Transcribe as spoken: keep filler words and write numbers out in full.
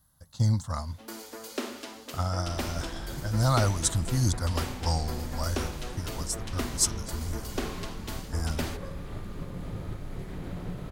that came from. Uh, and then I was confused. I'm like, well, why are we here? What's the purpose of this meeting? And